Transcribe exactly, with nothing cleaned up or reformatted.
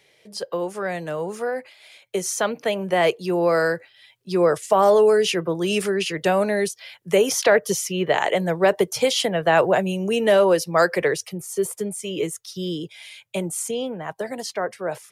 over and over is something that your your followers, your believers, your donors, they start to see that. And the repetition of that, I mean, we know as marketers, consistency is key. And seeing that, they're going to start to reflect